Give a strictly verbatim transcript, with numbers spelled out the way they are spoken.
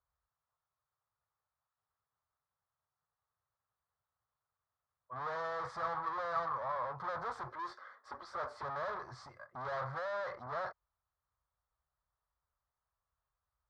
Ouais, c'est en, ouais, on, on pourrait dire que c'est plus, c'est plus traditionnel. C'est- Il y avait, il y a